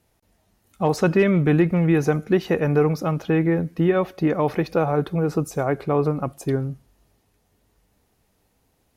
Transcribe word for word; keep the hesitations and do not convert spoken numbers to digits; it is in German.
Außerdem billigen wir sämtliche Änderungsanträge, die auf die Aufrechterhaltung der Sozialklauseln abzielen.